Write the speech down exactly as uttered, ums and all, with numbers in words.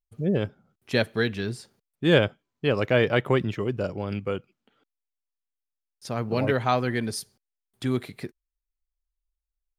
Yeah. Jeff Bridges. Yeah. Yeah, like I, I quite enjoyed that one, but so I wonder like, how they're going to do a